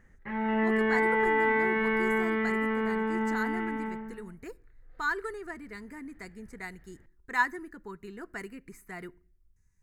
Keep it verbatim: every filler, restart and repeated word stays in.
ఒక పరుగు పందెంలో ఒకేసారి పరిగెత్తడానికి చాలా మంది వ్యక్తులు ఉంటే, పాల్గొనేవారి రంగాన్ని తగ్గించడానికి ప్రాథమిక పోటీల్లో పరిగెట్టిస్తారు.